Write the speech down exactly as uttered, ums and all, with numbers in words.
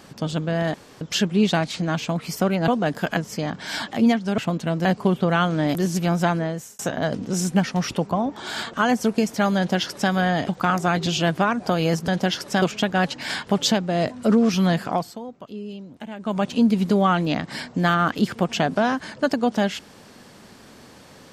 to żeby przybliżać naszą historię, narodową kreację i nasz dorosłą tradycję kulturalny związany z, z naszą sztuką, ale z drugiej strony też chcemy pokazać, że warto jest, też chcemy dostrzegać potrzeby różnych osób i reagować indywidualnie na ich potrzeby, dlatego też